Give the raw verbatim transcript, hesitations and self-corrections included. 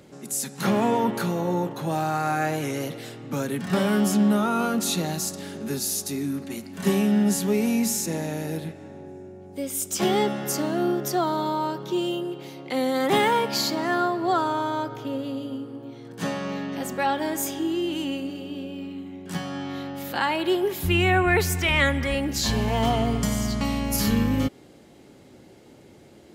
It's a cold, cold quiet, but it burns in our chest, the stupid things we said. This tiptoe talking and eggshell walking has brought us here. Fighting fear, we're standing chest to